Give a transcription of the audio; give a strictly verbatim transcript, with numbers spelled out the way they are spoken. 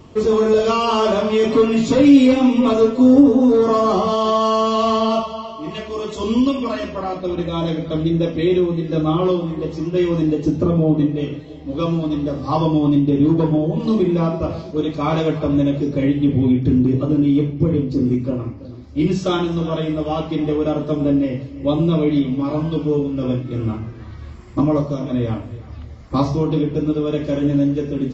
നിന്നെക്കുറിച്ചൊന്നും പറയപ്പെടാത്ത ഒരു കാലഘട്ടം. നിന്റെ പേരോ നിന്റെ നാളോ നിന്റെ ചിന്തയോ നിന്റെ ചിത്രമോ നിന്റെ മുഖമോ നിന്റെ ഭാവമോ നിന്റെ രൂപമോ ഒന്നുമില്ലാത്ത ഒരു കാലഘട്ടം നിനക്ക് കഴിഞ്ഞു പോയിട്ടുണ്ട്. അത് നീ എപ്പോഴും ചിന്തിക്കണം. ഇൻസാൻ എന്ന് പറയുന്ന വാക്കിന്റെ ഒരർത്ഥം തന്നെ വന്ന വഴി മറന്നു പോകുന്നവൻ എന്നാണ്. നമ്മളൊക്കെ അങ്ങനെയാണ്. പാസ്പോർട്ട് കിട്ടുന്നത് വരെ കരഞ്ഞ് നെഞ്ചത്തടിച്ച്